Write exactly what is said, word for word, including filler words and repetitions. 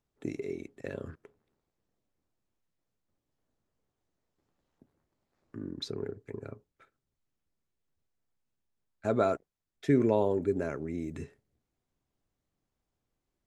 D eight down. Mm, sum everything up. How about too long did not read?